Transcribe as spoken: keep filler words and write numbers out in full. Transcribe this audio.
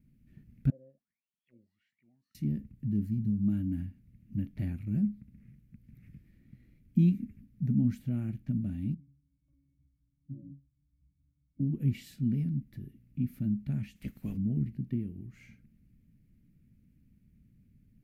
para a existência da vida humana na Terra e demonstrar também o excelente e fantástico amor de Deus